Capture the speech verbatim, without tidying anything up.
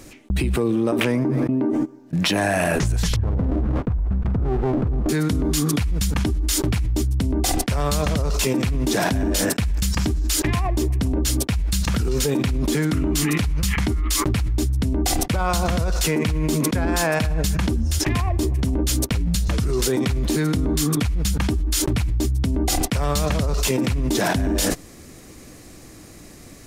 people loving jazz. Talking jazz, grooving to rocking jazz, grooving to talking jazz.